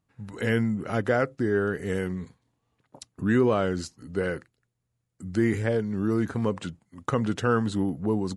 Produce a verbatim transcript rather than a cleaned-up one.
And I got there and realized that they hadn't really come up to come to terms with what was